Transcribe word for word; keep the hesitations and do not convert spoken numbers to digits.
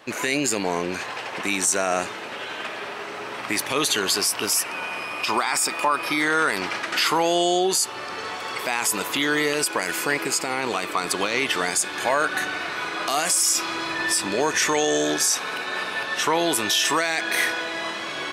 things among these uh, these posters. This, this Jurassic Park here, and Trolls, Fast and the Furious, Bride of Frankenstein, Life Finds a Way, Jurassic Park, Us, some more Trolls, Trolls and Shrek.